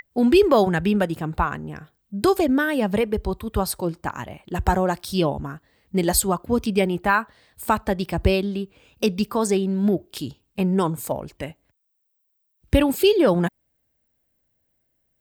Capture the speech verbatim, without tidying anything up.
Un bimbo o una bimba di campagna dove mai avrebbe potuto ascoltare la parola chioma nella sua quotidianità fatta di capelli e di cose in mucchi e non folte? Per un figlio o una